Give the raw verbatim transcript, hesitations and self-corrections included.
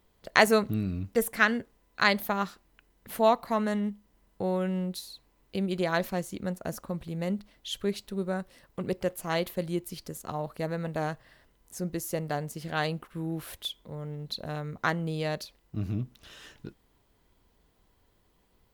Also hm. das kann einfach vorkommen und im Idealfall sieht man es als Kompliment, spricht drüber und mit der Zeit verliert sich das auch, ja, wenn man da so ein bisschen dann sich reingroovt und ähm, annähert. Mhm.